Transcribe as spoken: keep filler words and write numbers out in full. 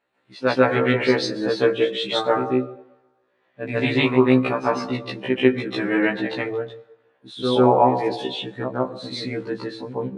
His lack of interest in the subject she started, and his equal incapacity to contribute to her entertainment, was so obvious that she could not conceal the disappointment.